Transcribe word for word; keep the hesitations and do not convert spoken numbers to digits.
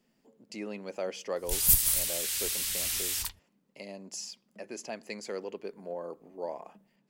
dealing with our struggles and our circumstances. And at this time, things are a little bit more raw.